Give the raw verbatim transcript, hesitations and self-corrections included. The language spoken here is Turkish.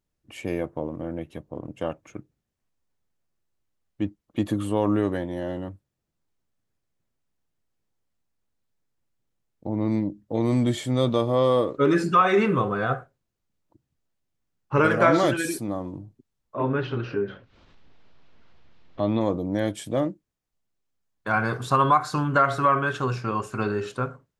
şey yapalım, örnek yapalım. Cart curt. Bir, bir tık zorluyor beni yani. Onun onun dışında daha Öylesi daha iyi değil mi ama ya? Paranın öğrenme karşılığını verip açısından mı? almaya çalışıyor. Anlamadım. Ne açıdan? Yani sana maksimum dersi vermeye çalışıyor o sürede işte.